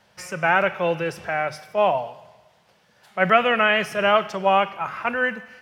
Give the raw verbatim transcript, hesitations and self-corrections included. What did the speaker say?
sabbatical this past fall. My brother and I set out to walk one hundred